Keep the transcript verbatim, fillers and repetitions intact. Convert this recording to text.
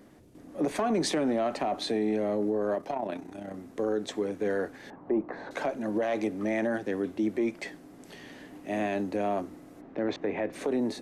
The findings during the autopsy uh, were appalling. Uh, birds with their beaks cut in a ragged manner. They were debeaked, and uh, there was, they had foot, in,